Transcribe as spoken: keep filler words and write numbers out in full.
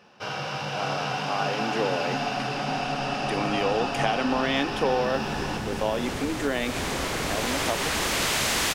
Uh, I enjoy doing the old catamaran tour with all you can drink, having a couple